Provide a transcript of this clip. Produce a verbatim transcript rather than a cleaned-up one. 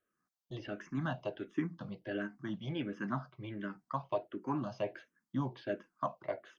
Lisaks nimetatud sümptomitele võib inimese nahk minna kahvatu kollaseks, juuksed hapraks.